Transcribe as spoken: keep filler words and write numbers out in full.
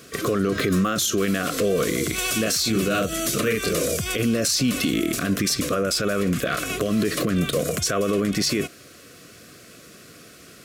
Con lo que más suena hoy, la ciudad retro en la City, anticipadas a la venta con descuento, sábado veintisiete.